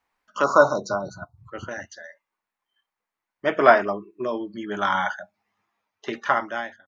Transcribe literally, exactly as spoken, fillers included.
ค่อยๆหายใจครับค่อยๆหายใจไม่เป็นไรเราเรามีเวลาครับเทคไทม์ได้ครับ